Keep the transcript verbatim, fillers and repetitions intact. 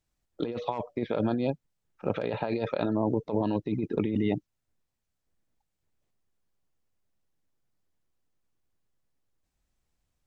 ليا صحاب كتير في ألمانيا، ففي أي حاجة فأنا موجود طبعا وتيجي تقولي لي يعني.